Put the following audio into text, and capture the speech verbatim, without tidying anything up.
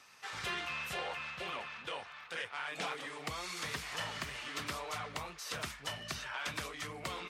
three, four, uno, dos, tres. I know you want me, you know I want ya. I know you want